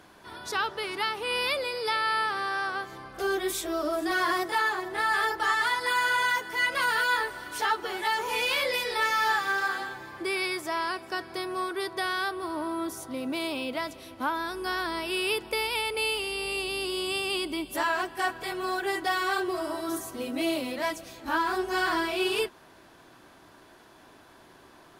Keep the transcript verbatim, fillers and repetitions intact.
সব রাহে লিল্লাহ তোর সোনা দানা বালা খানা সব রাহে লিল্লাহ দে যাকাত মুর্দা মুসলিমের আজ ভাঙাইতে নিদ যাকাত মুর্দা মুসলিমের আজ ভাঙাইতে